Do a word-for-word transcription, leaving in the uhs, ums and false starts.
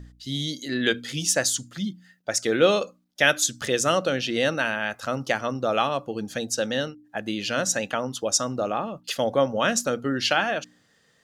Puis le prix s'assouplit. Parce que là, quand tu présentes un G N à trente à quarante dollars pour une fin de semaine à des gens, cinquante à soixante dollars, qui font comme moi, c'est un peu cher.